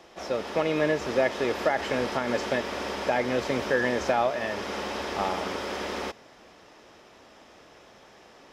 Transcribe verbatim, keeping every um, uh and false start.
So twenty minutes is actually a fraction of the time I spent diagnosing, figuring this out, and um,